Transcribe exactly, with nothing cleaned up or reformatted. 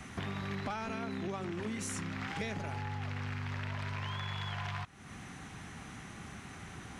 Para Juan Luis Guerra.